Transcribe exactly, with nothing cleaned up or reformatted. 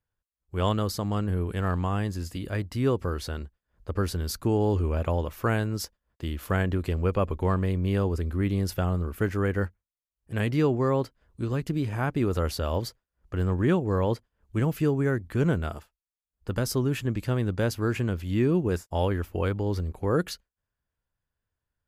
We all know someone who in our minds is the ideal person, the person in school who had all the friends, the friend who can whip up a gourmet meal with ingredients found in the refrigerator. In an ideal world, we would like to be happy with ourselves, but in the real world, we don't feel we are good enough. The best solution to becoming the best version of you with all your foibles and quirks?